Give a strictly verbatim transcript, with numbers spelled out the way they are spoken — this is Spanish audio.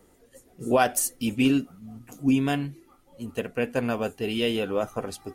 Watts y Bill Wyman interpretan la batería y el bajo respectivamente.